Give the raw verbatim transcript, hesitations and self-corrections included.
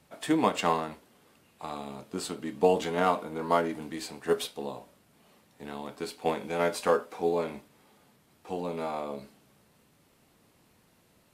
too much on, uh, this would be bulging out and there might even be some drips below. You know, at this point, then I'd start pulling, pulling uh,